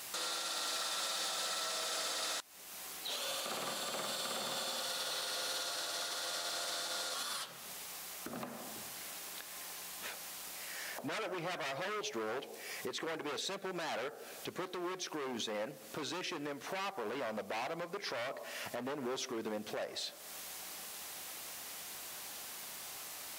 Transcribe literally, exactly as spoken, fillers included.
Now that we have our holes drilled, it's going to be a simple matter to put the wood screws in, position them properly on the bottom of the trunk, and then we'll screw them in place.